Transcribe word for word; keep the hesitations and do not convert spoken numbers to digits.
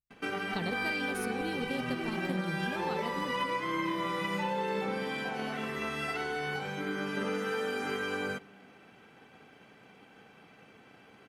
கடற்கரையில சூரிய உதயத்தை பார்க்க எவ்வளவு அழகா இருக்கு.